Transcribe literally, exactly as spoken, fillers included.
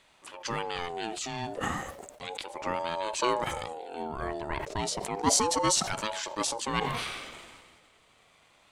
Join me on YouTube. Thank you for joining me on YouTube. You are in the right place if you listen to this. I think you should listen to it.